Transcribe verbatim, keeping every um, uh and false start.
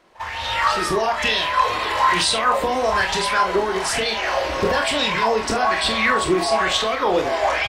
She's locked in. We saw her fall on that dismounted Oregon State, but that's really the only time in two years we've seen her struggle with it.